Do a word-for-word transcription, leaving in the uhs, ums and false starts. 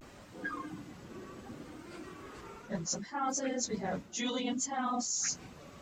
And some houses. We have Julian's house.